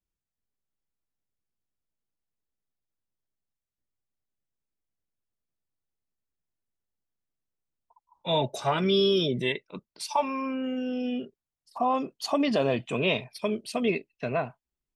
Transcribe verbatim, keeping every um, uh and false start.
어, 괌이 이제 섬, 섬, 섬이잖아, 일종의. 섬, 섬이잖아.